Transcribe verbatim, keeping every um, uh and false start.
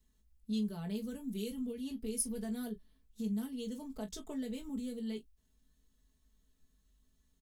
இங்கு அனைவரும் வேறு மொழியில் பேசுவதனால் என்னால் எதுவும் கற்றுக்கொள்ளவே முடியவில்லை.